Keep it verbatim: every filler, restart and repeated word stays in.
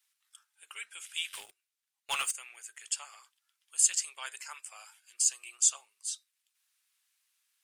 A group of people, one of them with a guitar, were sitting by the campfire and singing songs.